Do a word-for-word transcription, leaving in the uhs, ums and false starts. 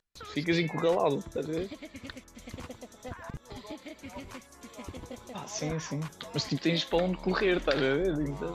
Ficas encurralado, estás a ver? Ah, sim, sim. Mas tipo tens para onde correr, estás a ver? Então...